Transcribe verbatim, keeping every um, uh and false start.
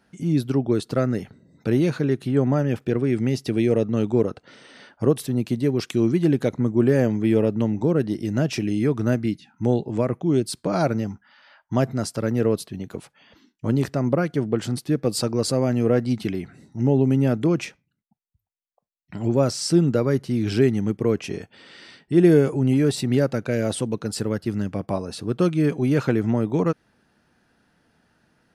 и из другой страны. Приехали к ее маме впервые вместе в ее родной город. Родственники девушки увидели, как мы гуляем в ее родном городе, и начали ее гнобить. Мол, воркует с парнем. Мать на стороне родственников. У них там браки в большинстве под согласованию родителей. Мол, у меня дочь, у вас сын, давайте их женим и прочее. Или у нее семья такая особо консервативная попалась. В итоге уехали в мой город.